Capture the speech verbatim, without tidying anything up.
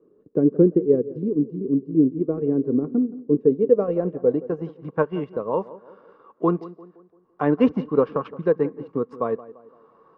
dann könnte er die und die und die und die Variante machen und für jede Variante überlegt er sich, wie pariere ich darauf. Und ein richtig guter Schachspieler denkt nicht nur zwei,